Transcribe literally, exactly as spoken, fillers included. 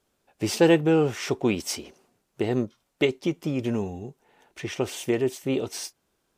Výsledek byl šokující. Během pěti týdnů přišlo svědectví od